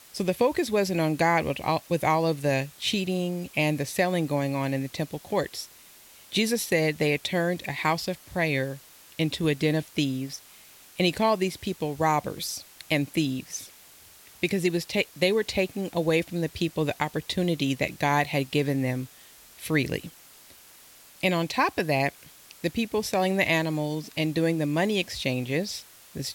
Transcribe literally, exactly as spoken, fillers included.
So the focus wasn't on God with all, with all of the cheating and the selling going on in the temple courts. Jesus said they had turned a house of prayer into a den of thieves, and he called these people robbers and thieves because he was ta- they were taking away from the people the opportunity that God had given them freely. And on top of that, the people selling the animals and doing the money exchanges, this